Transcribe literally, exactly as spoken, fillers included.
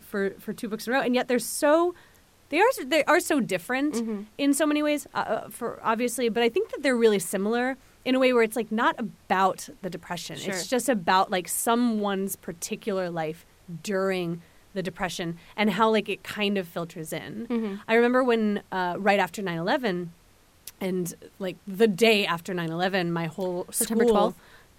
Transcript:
for, for two books in a row. And yet they're so they are they are so different mm-hmm. in so many ways. Uh, for obviously, but I think that they're really similar in a way where it's like not about the Depression. Sure. It's just about like someone's particular life during the Depression and how like it kind of filters in. Mm-hmm. I remember when uh, right after nine eleven and like the day after nine eleven, my whole September school, twelfth